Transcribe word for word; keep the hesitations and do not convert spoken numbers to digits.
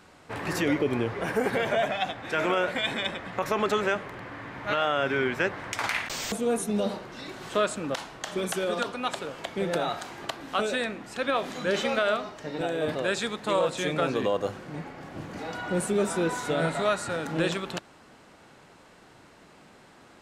빛이 여기 있거든요. 자, 그러면 박수 한번 쳐주세요. 하나, 둘, 셋. 수고하셨습니다. 수고하셨습니다. 수고했어요. 드디어 끝났어요. 그러니까 아침 새벽 네 시인가요? 네. 네 시부터 지금까지. 너다. 네, 수고했어요, 진짜. 네, 수고했어요. 네. 네 시부터.